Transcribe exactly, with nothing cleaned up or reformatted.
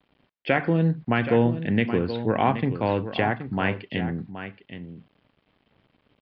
Jacqueline, Michael, Jacqueline, and Nicholas Michael, were often Nicholas called were Jack, often Mike, called and Jack, Mike, and